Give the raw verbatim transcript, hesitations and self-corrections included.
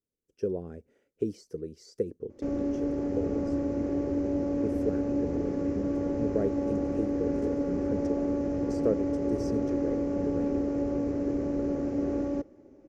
July hastily stapled to each of the bullets. They flapped in the wind. The bright pink papers had been printed and started to disintegrate in the rain.